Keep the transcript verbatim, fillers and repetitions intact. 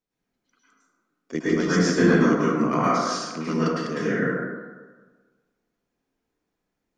They placed it in a wooden box and left it there.